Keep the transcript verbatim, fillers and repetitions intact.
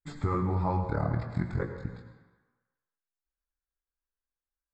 External hard damage detected.